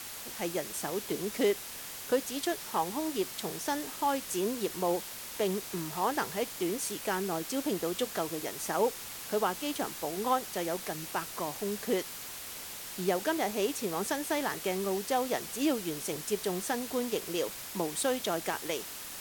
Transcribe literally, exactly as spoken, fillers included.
係人手短缺。佢指出，航空業重新開展業務並唔可能喺短時間內招聘到足夠嘅人手。佢話機場保安就有近百個空缺。而由今日起前往新西蘭嘅澳洲人，只要完成接種新冠疫苗，無需再隔離。